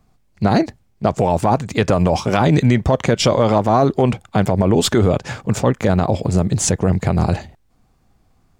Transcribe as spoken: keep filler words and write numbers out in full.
Nein? Na, worauf wartet ihr dann noch? Rein in den Podcatcher eurer Wahl und einfach mal losgehört. Und folgt gerne auch unserem Instagram-Kanal.